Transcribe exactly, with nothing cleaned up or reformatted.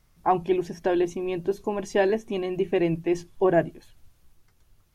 aunque los establecimientos comerciales tienen diferentes horarios.